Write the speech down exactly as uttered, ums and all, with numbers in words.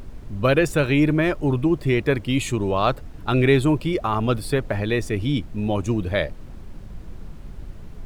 برصغیر میں اردو تھیٹر کی شروعات انگریزوں کی آمد سے پہلے سے ہی موجود ہے۔